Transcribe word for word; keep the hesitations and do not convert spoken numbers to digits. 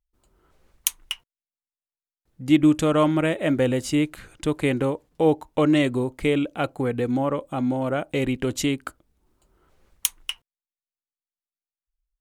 Ji duto romre e mbele chik to kendo ok onego kel akwede moro amora e rito chik.